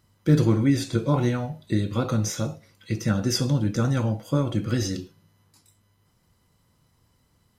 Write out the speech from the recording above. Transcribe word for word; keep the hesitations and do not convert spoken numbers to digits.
Pedro Luis de Orléans et Bragança était un descendant du dernier empereur du Brésil.